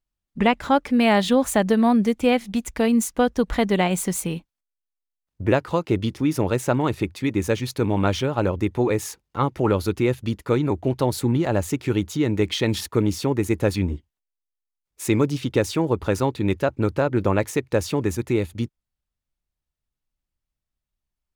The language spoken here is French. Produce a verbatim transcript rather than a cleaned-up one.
BlackRock met à jour sa demande d'E T F Bitcoin Spot auprès de la S E C. BlackRock et Bitwiz ont récemment effectué des ajustements majeurs à leurs dépôts S un pour leurs E T F Bitcoin au comptant soumis à la Securities and Exchange Commission des États-Unis. Ces modifications représentent une étape notable dans l'acceptation des E T F Bitcoin.